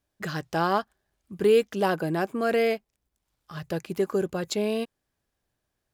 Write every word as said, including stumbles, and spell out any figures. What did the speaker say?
घाता, break लागनात मरे. आतां कितें करपाचें?